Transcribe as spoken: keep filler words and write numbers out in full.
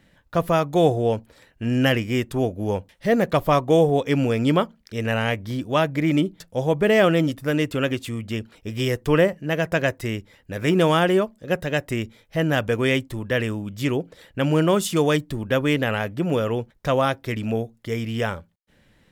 Kaba ngohwo na rigitwo guo. Hena kaba ngohwo imwe ngima ina rangi wa green, oho mbere yayo nĩ nyitithanĩtio na gĩcunjĩ gĩetũre na gatagati, na thĩinĩ warĩo gatagati hena mbegũ ya itunda rĩu njirũ, na mwena ũcio wa itunda wĩna rangi mwerũ ta wa kĩrimũ kĩa iria.